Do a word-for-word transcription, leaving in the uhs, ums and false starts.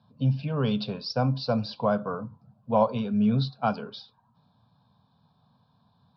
infuriated some subscribers while it amused others.